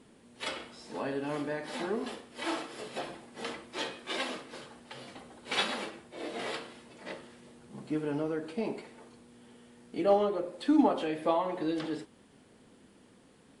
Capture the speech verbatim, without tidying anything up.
Slide it on back through. We'll give it another kink. You don't want to go too much, I found, because it just